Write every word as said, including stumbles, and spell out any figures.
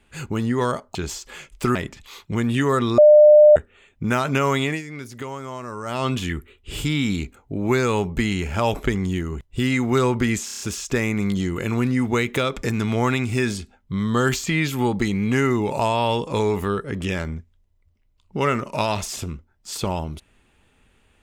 when you are just through it, when you are not knowing anything that's going on around you, He will be helping you. He will be sustaining you. And when you wake up in the morning, His mercies will be new all over again. What an awesome Psalm.